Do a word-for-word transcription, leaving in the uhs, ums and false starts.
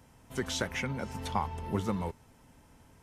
section at the top was the most